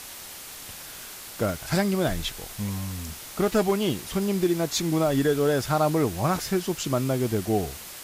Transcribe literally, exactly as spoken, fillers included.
그러니까 사장님은 아니시고 음. 그렇다 보니 손님들이나 친구나 이래저래 사람을 워낙 셀 수 없이 만나게 되고